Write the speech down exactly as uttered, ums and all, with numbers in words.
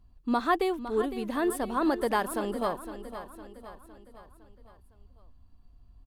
महादेवपूर विधानसभा मतदारसंघ